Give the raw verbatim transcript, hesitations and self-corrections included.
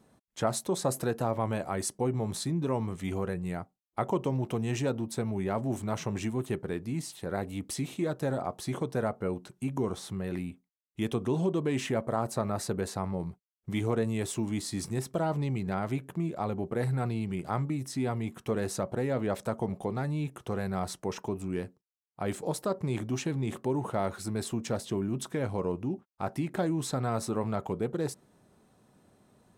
Často sa stretávame aj s pojmom syndrom vyhorenia. Ako tomuto nežiaducemu javu v našom živote predísť, radí psychiater a psychoterapeut Igor Smelý. Je to dlhodobejšia práca na sebe samom. Vyhorenie súvisí s nesprávnymi návykmi alebo prehnanými ambíciami, ktoré sa prejavia v takom konaní, ktoré nás poškodzuje. Aj v ostatných duševných poruchách sme súčasťou ľudského rodu a týkajú sa nás rovnako depresie,